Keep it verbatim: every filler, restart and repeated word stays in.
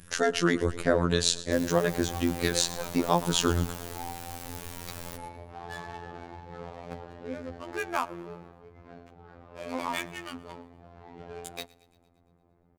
treachery or cowardice. Andronicus Ducas, the officer who